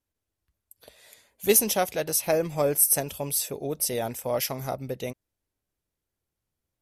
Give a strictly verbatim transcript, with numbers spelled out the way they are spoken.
Wissenschaftler des Helmholtz-Zentrums für Ozeanforschung haben Bedenken.